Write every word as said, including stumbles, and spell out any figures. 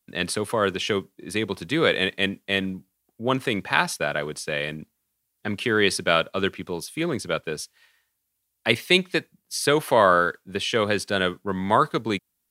and so far the show is able to do it. And and and one thing past that, I would say, and I'm curious about other people's feelings about this. I think that so far the show has done a remarkably